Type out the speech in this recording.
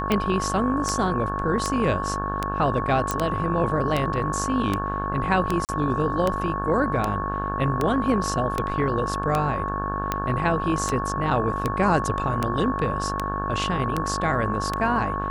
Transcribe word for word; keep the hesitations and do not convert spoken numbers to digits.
And he sung the song of Perseus, how the gods led him over land and sea, and how he slew the loathly Gorgon, and won himself a peerless bride, and how he sits now with the gods upon Olympus, a shining star in the sky,